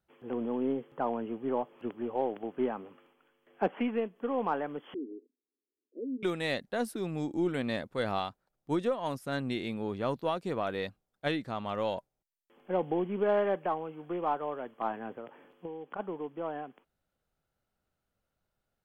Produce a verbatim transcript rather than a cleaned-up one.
လုံခြုံရေးတာဝန်ယူပြီးတော့လူပြီးဟောဖို့ပေးရမယ်အစီအစဉ်သူတို့မှလည်းမရှိဘူးအဲ့လိုနဲ့တပ်စုမှုဥလွင်တဲ့အဖွဲ့ဟာဗိုလ်ချုပ်အောင်ဆန်းနေအိမ်ကိုရောက်သွားခဲ့ပါတယ်အဲ့ဒီခါမှာတော့အဲ့တော့ဗိုလ်ကြီးပဲတာဝန်ယူပေးပါတော့ပါနေဆိုတော့ဟိုကတ်တူတို့ပြောရင်